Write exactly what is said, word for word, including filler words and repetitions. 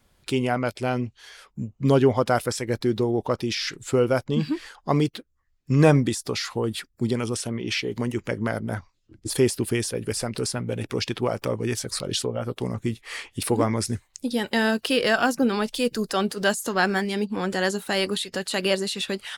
kényelmetlen, nagyon határfeszegető dolgokat is fölvetni, uh-huh. amit nem biztos, hogy ugyanaz a személyiség mondjuk megmerne face-to-face egy, vagy szemtől szemben egy prostituáltal, vagy egy szexuális szolgáltatónak így, így fogalmazni. Igen, ké, azt gondolom, hogy két úton tud az tovább menni, amit mondtál, ez a feljogosítottság érzés, és hogy